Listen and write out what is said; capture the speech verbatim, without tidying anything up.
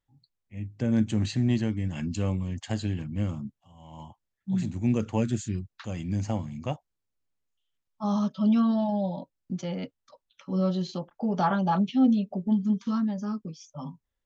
일단은 좀 심리적인 안정을 찾으려면 어, 혹시 음. 누군가 도와줄 수가 있는 상황인가? 아, 전혀 이제 도 도와줄 수 없고 나랑 남편이 고군분투하면서 하고 있어.